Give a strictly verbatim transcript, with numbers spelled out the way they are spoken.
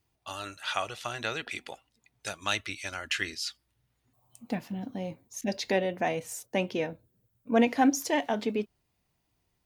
on how to find other people that might be in our trees. Definitely. Such good advice. Thank you. When it comes to L G B T